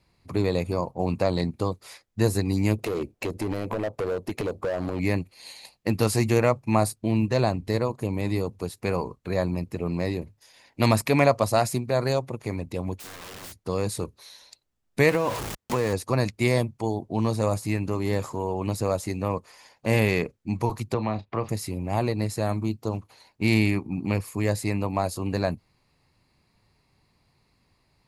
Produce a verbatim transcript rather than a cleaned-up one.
privilegio o un talento desde niño que, que tiene con la pelota y que le pueda muy bien. Entonces yo era más un delantero que medio, pues, pero realmente era un medio. No más que me la pasaba siempre arriba porque metía mucho y todo eso. Pero pues con el tiempo uno se va haciendo viejo, uno se va haciendo eh, un poquito más profesional en ese ámbito y me fui haciendo más un delantero